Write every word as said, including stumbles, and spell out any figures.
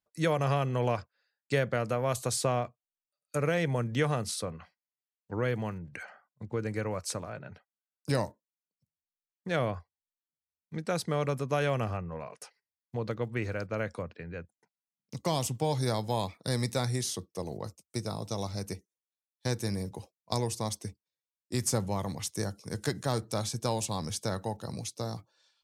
Joona Hannula G P:ltä vastassa Raymond Johansson. Raymond on kuitenkin ruotsalainen. Joo. Joo. Mitäs me odotetaan Joona Hannulalta? Muuta kuin vihreätä rekordiin. No kaasu pohjaa vaan. Ei mitään hissuttelua. Että pitää otella heti, heti niin kuin alusta asti itse varmasti ja, ja k- käyttää sitä osaamista ja kokemusta. Ja